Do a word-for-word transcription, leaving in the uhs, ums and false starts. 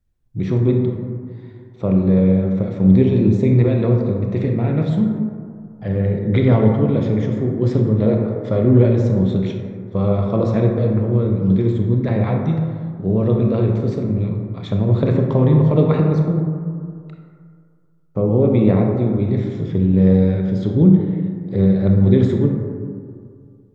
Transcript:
بيشوف بنته. فال... ف- فمدير السجن بقى اللي هو كان متفق معاه نفسه، آه، جري على طول عشان يشوفوا وصل ولا لا، فقالوا له لا لسه ما وصلش. فخلاص عرف بقى ان هو مدير السجون ده هيعدي، وهو الراجل ده هيتفصل من- عشان هو خالف القوانين وخرج واحد مسجون. فهو بيعدي وبيلف في ال- في السجون. آه، مدير السجون